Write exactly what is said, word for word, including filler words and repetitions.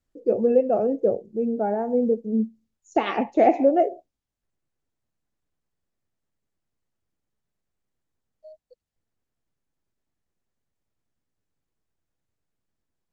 Kiểu mình lên đó kiểu mình gọi là mình được xả stress luôn đấy.